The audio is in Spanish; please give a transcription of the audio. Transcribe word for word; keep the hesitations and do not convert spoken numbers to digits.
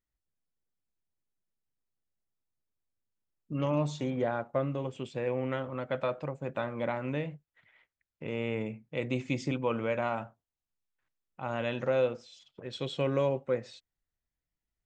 No, sí, ya cuando sucede una, una catástrofe tan grande, eh, es difícil volver a, a dar el ruedo. Eso solo, pues,